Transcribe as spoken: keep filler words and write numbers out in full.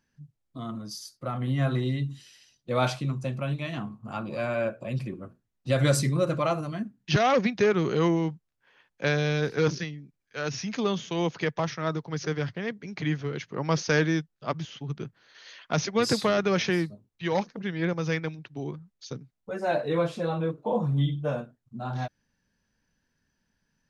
Anos. Pra mim, ali, eu acho que não tem pra ninguém, não. Ali, é, é incrível. Já viu a segunda temporada também? Já eu vi inteiro. Eu, é, eu, assim, assim que lançou, eu fiquei apaixonado, eu comecei a ver Arcane, é incrível. É, tipo, é uma série absurda. A segunda temporada eu Absurdo, achei absurdo. pior que a primeira, mas ainda é muito boa, sabe? Pois é, eu achei ela meio corrida, na real.